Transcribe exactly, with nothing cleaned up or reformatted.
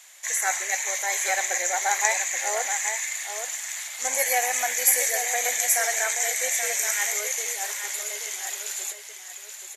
सात मिनट होता है, ग्यारह बजे वाला है और और मंदिर जा रहे हैं। मंदिर से पहले सारा काम करके फिर नहा धो के